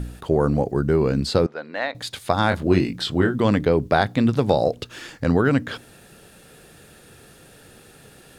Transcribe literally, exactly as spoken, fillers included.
core and what we're doing. So the next five weeks, we're going to go back into the vault and we're going to